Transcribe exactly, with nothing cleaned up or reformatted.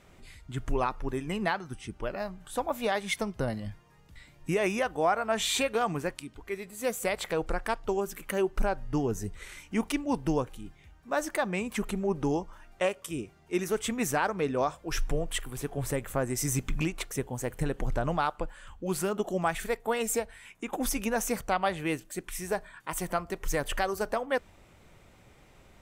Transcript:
de pular por ele, nem nada do tipo. Era só uma viagem instantânea. E aí agora nós chegamos aqui, porque de dezessete caiu para quatorze, que caiu para doze. E o que mudou aqui? Basicamente o que mudou é que eles otimizaram melhor os pontos que você consegue fazer esse zip glitch, que você consegue teleportar no mapa, usando com mais frequência e conseguindo acertar mais vezes, porque você precisa acertar no tempo certo. Os caras usam até um